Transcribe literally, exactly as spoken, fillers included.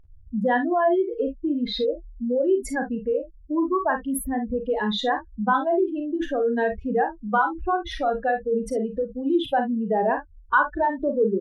জানুয়ারির একত্রিশে মরিচঝাঁপিতে পূর্ব পাকিস্তান থেকে আসা বাঙালি হিন্দু শরণার্থীরা বামফ্রন্ট সরকার পরিচালিত পুলিশ বাহিনী দ্বারা আক্রান্ত হল।